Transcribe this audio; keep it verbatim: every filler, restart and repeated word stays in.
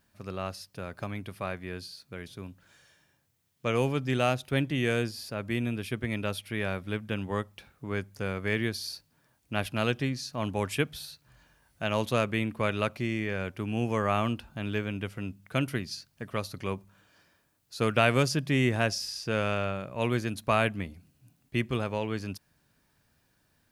for the last, uh, coming to five years very soon. But over the last twenty years, I've been in the shipping industry. I've lived and worked with uh, various nationalities on board ships. And also I've been quite lucky uh, to move around and live in different countries across the globe. So diversity has uh, always inspired me. People have always inspired